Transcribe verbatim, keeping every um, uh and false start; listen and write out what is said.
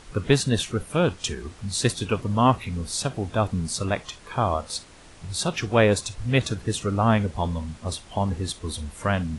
The business referred to consisted of the marking of several dozen selected cards, in such a way as to permit of his relying upon them as upon his bosom friend.